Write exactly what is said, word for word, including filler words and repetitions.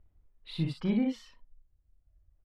cystitis,